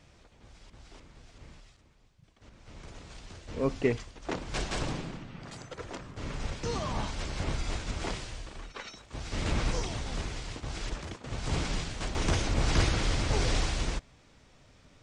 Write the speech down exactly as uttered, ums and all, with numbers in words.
okay